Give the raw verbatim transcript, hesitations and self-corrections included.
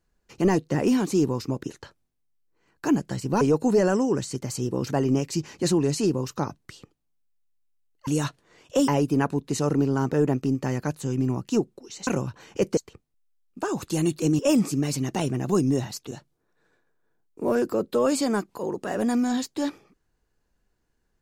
ja näyttää ihan siivousmopilta. Kannattaisi vaan joku vielä luule sitä siivousvälineeksi ja sulje siivouskaappiin. Lia, ei, äiti naputti sormillaan pöydän pintaa ja katsoi minua kiukkuisesti. Varoa, ette... Vauhtia nyt, Emi, ensimmäisenä päivänä voi myöhästyä. Voiko toisena koulupäivänä myöhästyä?